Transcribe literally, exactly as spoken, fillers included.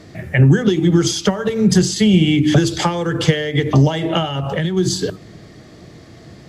And really, we were starting to see this powder keg light up, and it was